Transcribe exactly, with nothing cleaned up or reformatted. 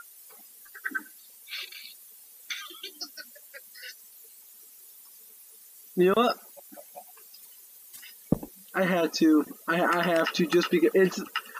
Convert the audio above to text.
You know what? I had to. I I have to just because it's.